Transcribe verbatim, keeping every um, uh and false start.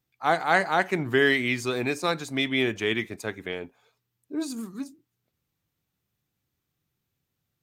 I, I, I can very easily, and it's not just me being a jaded Kentucky fan. There's, there's